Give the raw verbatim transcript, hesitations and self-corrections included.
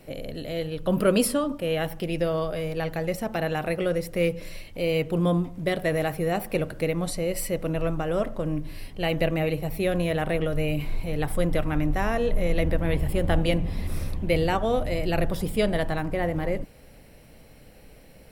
el, el compromiso que ha adquirido eh, la alcaldesa para el arreglo de este eh, pulmón verde de la ciudad, que lo que queremos es eh, ponerlo en valor con la impermeabilización y el arreglo de eh, la fuente ornamental, eh, la impermeabilización también del lago, eh, la reposición de la talanquera de Maret.